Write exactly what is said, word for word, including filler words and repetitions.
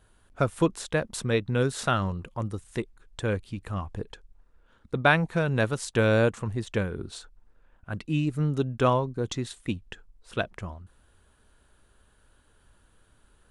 Her footsteps made no sound on the thick Turkey carpet. The banker never stirred from his doze, and even the dog at his feet slept on.